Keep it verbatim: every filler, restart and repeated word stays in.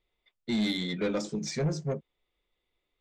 Y lo de las funciones me